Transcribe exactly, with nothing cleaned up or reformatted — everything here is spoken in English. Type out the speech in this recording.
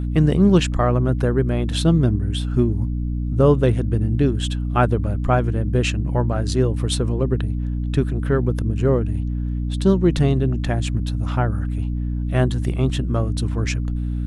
In the English Parliament there remained some members who, though they had been induced, either by private ambition or by zeal for civil liberty, to concur with the majority, still retained an attachment to the hierarchy and to the ancient modes of worship.